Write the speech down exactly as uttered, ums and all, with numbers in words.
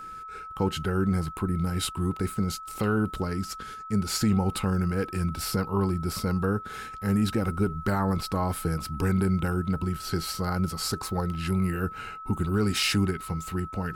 Coach Durden has a pretty nice group. They finished third place in the S E M O tournament in December, early December, and he's got a good balanced offense. Brendan Durden, I believe it's his son, is a six one junior who can really shoot it from three-point